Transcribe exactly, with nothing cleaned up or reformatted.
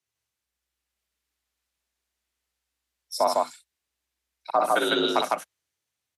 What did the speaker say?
صح. حرف الحرف